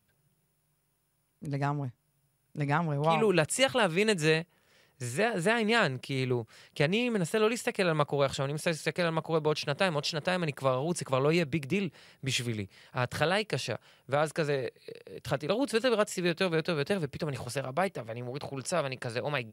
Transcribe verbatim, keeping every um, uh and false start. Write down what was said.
לגמרי. לגמרי, וואו. כאילו, להצליח להבין את זה, זה, זה העניין, כאילו. כי אני מנסה לא להסתכל על מה קורה עכשיו, אני מנסה להסתכל על מה קורה בעוד שנתיים, עוד שנתיים אני כבר ארוץ, זה כבר לא יהיה ביג דיל בשבילי. ההתחלה היא קשה, ואז כזה, התחלתי לרוץ, ורצתי ביותר ויותר ויותר, ופתאום אני חוזר הביתה, ואני מוריד חולצה, ואני כזה, אומי